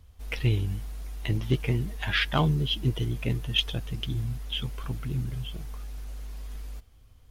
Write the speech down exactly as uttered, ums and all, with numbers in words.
Krähen entwickeln erstaunlich intelligente Strategien zur Problemlösung.